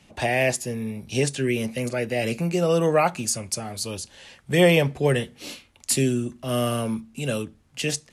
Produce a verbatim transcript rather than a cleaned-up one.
past and history and things like that, it can get a little rocky sometimes. So it's very important to, um, you know, just